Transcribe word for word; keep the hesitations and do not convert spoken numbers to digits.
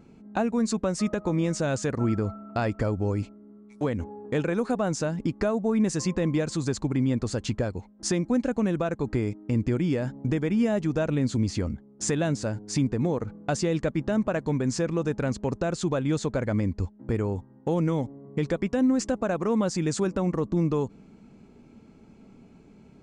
Algo en su pancita comienza a hacer ruido. ¡Ay, Cowboy! Bueno, el reloj avanza y Cowboy necesita enviar sus descubrimientos a Chicago. Se encuentra con el barco que, en teoría, debería ayudarle en su misión. Se lanza, sin temor, hacia el capitán para convencerlo de transportar su valioso cargamento. Pero, oh no, el capitán no está para bromas y le suelta un rotundo